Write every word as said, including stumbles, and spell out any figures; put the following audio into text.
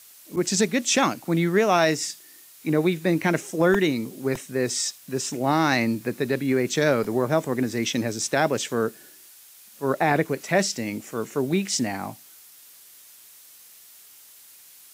which is a good chunk when you realize, you know, we've been kind of flirting with this this line that the W H O, the World Health Organization, has established for for adequate testing for, for weeks now.